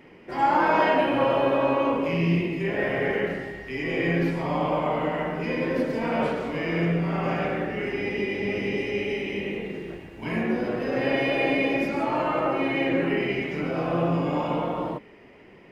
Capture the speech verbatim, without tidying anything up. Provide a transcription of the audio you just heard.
I know he cares, his heart is touched with my grief. When the days are weary, the